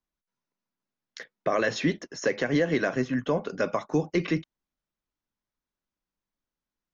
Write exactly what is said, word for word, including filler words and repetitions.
Par la suite, sa carrière est la résultante d'un parcours éclectique.